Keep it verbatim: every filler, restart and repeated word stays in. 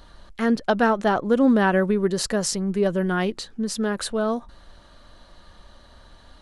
And about that little matter we were discussing the other night, Miss Maxwell?